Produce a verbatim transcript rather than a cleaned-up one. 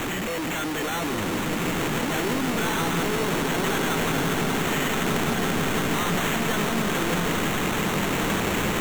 El candelabro que alumbra a todos en una cámara.